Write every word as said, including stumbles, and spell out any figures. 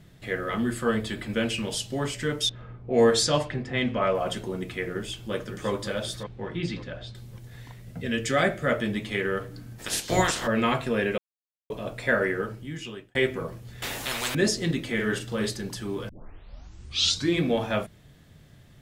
I'm referring to conventional spore strips or self-contained biological indicators like the ProTest or EasyTest. In a dry prep indicator, the spores are inoculated on a carrier, usually paper, and when this indicator is placed into a steam will have